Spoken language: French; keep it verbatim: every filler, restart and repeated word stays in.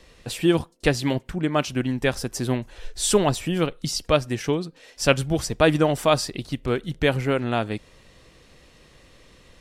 à suivre. Quasiment tous les matchs de l'Inter cette saison sont à suivre. Il s'y passe des choses. Salzbourg, c'est pas évident en face. Équipe hyper jeune là avec